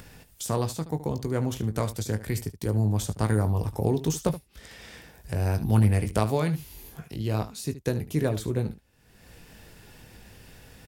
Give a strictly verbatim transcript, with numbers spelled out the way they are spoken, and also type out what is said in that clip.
salassa kokoontuvia muslimitaustaisia kristittyjä muun muassa tarjoamalla koulutusta monin eri tavoin. Ja sitten kirjallisuuden